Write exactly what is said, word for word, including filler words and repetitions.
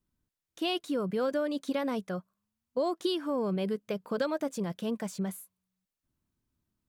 ケーキを平等に切らないと、大きい方をめぐって子供たちが喧嘩します。